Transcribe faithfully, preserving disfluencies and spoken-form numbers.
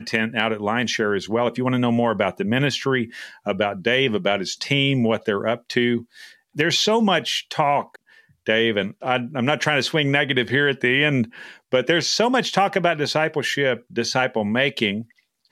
content out at Lionshare as well. If you want to know more about the ministry, about Dave, about his team, what they're up to, there's so much talk, Dave, and I, I'm not trying to swing negative here at the end, but there's so much talk about discipleship, disciple making.